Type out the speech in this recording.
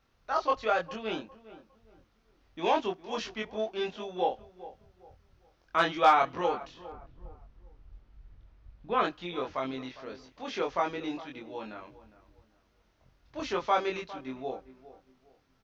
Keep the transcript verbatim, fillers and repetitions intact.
That's what you are doing. You want to push people into war, and you are abroad. Go and kill your family first. Push your family into the war now. Push your family to the war.